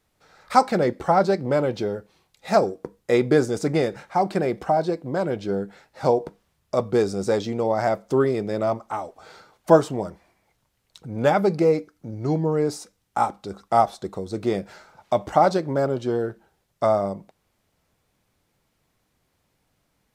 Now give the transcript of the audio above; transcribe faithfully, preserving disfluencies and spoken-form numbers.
How can a project manager help a business? Again, how can a project manager help a business? As you know, I have three and then I'm out. First one, navigate numerous obstacles. Again, a project manager um,